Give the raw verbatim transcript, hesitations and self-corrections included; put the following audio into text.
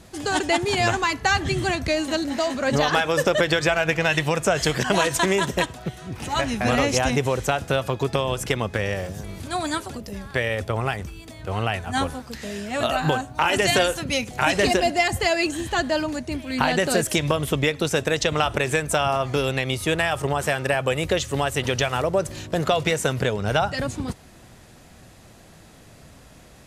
Dor de mine, eu nu mai tac dincolo că eu sunt Dobrogea. Nu am mai văzut-o pe Georgiana de când a divorțat, eu că mai ții minte. Mă rog, ea a divorțat, a făcut o schemă pe... Nu, n-am făcut-o eu. Pe, pe online. Pe online, acolo. N-am făcut-o eu, dar Bun, haideți să... Haideți să... de astea au existat de-a lungul timpului. Haideți să schimbăm subiectul, să trecem la prezența în emisiune a frumoasei Andreea Bănică și frumoasei Georgiana Roboț, pentru că au piesă împreună, da? Te rog frumos.